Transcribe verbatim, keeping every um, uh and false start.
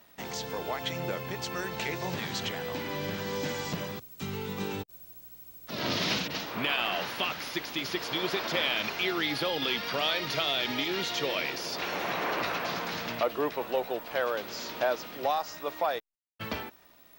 Thanks for watching the Pittsburgh Cable News Channel. Now, Fox sixty-six News at ten, Erie's only primetime news choice. A group of local parents has lost the fight.